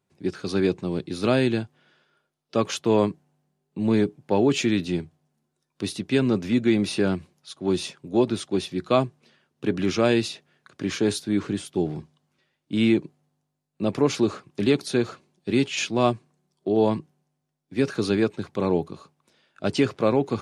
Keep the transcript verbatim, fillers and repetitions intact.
ветхозаветного Израиля. Так что мы по очереди постепенно двигаемся сквозь годы, сквозь века, приближаясь к пришествию Христову. И на прошлых лекциях речь шла о ветхозаветных пророках, о тех пророках,